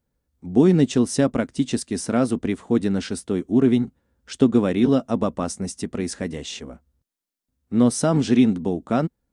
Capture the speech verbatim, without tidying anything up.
Бой начался практически сразу при входе на шестой уровень, что говорило об опасности происходящего. Но сам Жринд Боукан,